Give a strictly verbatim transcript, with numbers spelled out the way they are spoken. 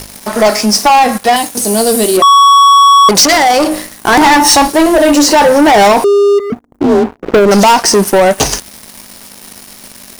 Productions five back with another video. And today, I have something that I just got in the mail. For an unboxing for.